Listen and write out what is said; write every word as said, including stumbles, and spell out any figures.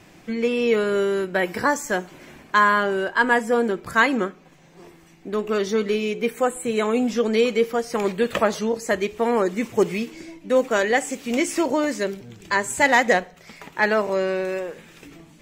les, euh, bah, grâce à euh, Amazon Prime. Donc euh, je les, des fois c'est en une journée, des fois c'est en deux trois jours, ça dépend euh, du produit. Donc euh, là c'est une essoreuse à salade. Alors euh,